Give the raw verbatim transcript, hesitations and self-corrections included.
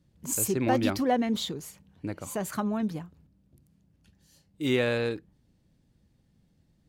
Ça, c'est, c'est pas du tout la même chose. D'accord. Ça sera moins bien. Et euh,